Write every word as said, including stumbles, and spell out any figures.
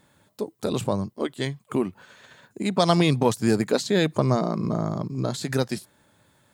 Το, τέλος πάντων. Οκ, okay, cool. Είπα να μην μπω στη διαδικασία, είπα να, να, να συγκρατήσω